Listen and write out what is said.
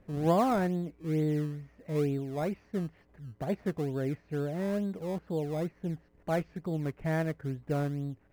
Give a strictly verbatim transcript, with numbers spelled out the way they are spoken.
Ron is a licensed bicycle racer and also a licensed bicycle mechanic who's done